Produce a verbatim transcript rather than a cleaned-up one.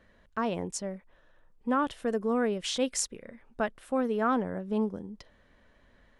I answer, not for the glory of Shakespeare, but for the honor of England.